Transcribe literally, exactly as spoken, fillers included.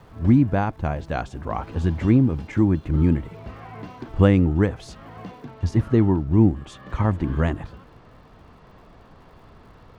rebaptized acid rock as a dream of Druid community, playing riffs as if they were runes carved in granite.